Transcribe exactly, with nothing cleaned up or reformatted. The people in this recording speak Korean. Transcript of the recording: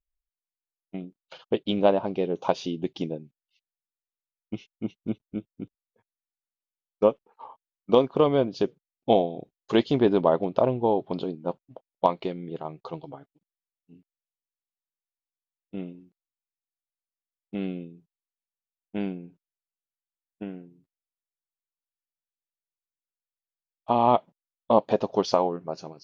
음, 인간의 한계를 다시 느끼는. 넌, 넌 그러면 이제, 어, 브레이킹 배드 말고는 다른 거 본 적 있나? 왕겜이랑 그런 거 말고. 음, 음, 음, 음, 음. 아, 어, 베터 콜 사울. 맞아, 맞아.